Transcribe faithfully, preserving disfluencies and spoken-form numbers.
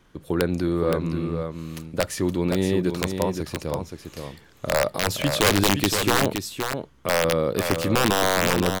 le problème de, euh, de euh, d'accès aux données, d'accès aux de données, transparence, de et cetera. Transparence, et cetera. Euh, ensuite, euh, sur la deuxième question, question euh, effectivement, on a, on a